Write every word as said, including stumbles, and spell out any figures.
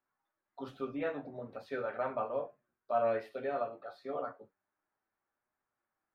Custodia documentació de gran valor per a la història de l'educació a la Corunya.